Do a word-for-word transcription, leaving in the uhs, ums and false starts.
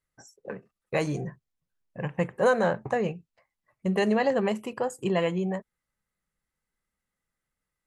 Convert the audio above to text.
Gallina. Perfecto. No, no, está bien. Entre animales domésticos y la gallina.